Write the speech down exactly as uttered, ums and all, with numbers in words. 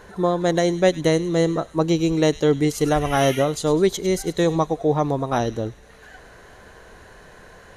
mo, may na-invite din, may magiging letter B sila mga idol. So which is ito yung makukuha mo mga idol.